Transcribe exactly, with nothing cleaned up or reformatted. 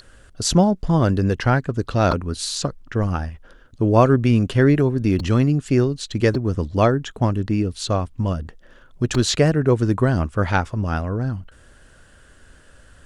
A small pond in the track of the cloud was sucked dry, the water being carried over the adjoining fields together with a large quantity of soft mud, which was scattered over the ground for half a mile around.